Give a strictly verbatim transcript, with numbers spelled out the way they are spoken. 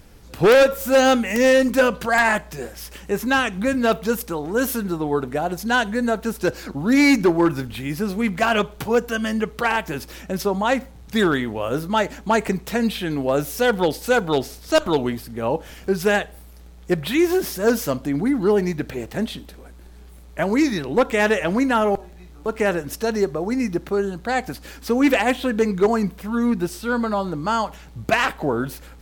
Put them into practice. It's not good enough just to listen to the Word of God. It's not good enough just to read the words of Jesus. We've got to put them into practice. And so my theory was, my, my contention was several, several, several weeks ago, is that if Jesus says something, we really need to pay attention to it. And we need to look at it, and we not only need to look at it and study it, but we need to put it in practice. So we've actually been going through the Sermon on the Mount backwards